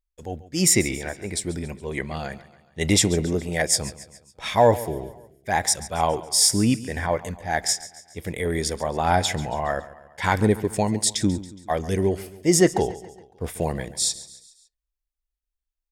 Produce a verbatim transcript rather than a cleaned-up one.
of obesity, and I think it's really going to blow your mind. In addition, we're going to be looking at some powerful facts about sleep and how it impacts different areas of our lives, from our cognitive performance to our literal physical performance.